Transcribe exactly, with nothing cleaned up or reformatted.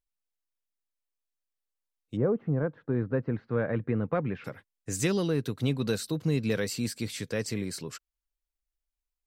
Я очень рад, что издательство Alpina Publisher сделало эту книгу доступной для российских читателей и слушателей.